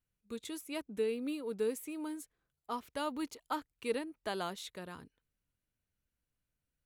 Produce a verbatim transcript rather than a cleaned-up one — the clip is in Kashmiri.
بہٕ چھس یتھ دٲیمی ادٲسی منٛز آفتابٕچ اکھ کرن تلاش کران۔